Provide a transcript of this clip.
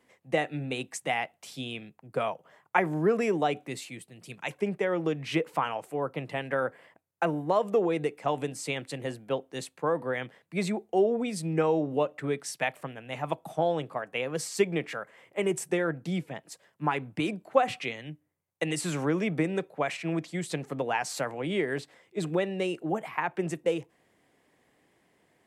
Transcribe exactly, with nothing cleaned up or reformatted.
that makes that team go. I really like this Houston team. I think they're a legit Final Four contender. I love the way that Kelvin Sampson has built this program because you always know what to expect from them. They have a calling card, they have a signature, and it's their defense. My big question, and this has really been the question with Houston for the last several years, is when they, what happens if they